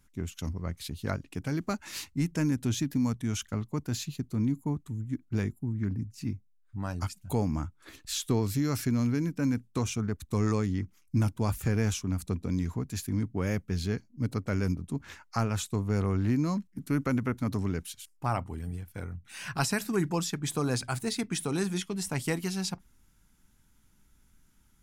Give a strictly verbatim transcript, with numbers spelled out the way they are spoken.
ο κ. Ξανθοδάκης έχει άλλη κτλ. Ήταν το ζήτημα ότι ο Σκαλκώτας είχε τον οίκο του λαϊκού βιολιτζή. Μάλιστα. Ακόμα. Στο Οδείο Αθηνών δεν ήταν τόσο λεπτολόγοι να του αφαιρέσουν αυτόν τον ήχο τη στιγμή που έπαιζε με το ταλέντο του, αλλά στο Βερολίνο του είπαν πρέπει να το βουλέψεις. Πάρα πολύ ενδιαφέρον. Ας έρθουμε λοιπόν στις επιστολές. Αυτές οι επιστολές βρίσκονται στα χέρια σας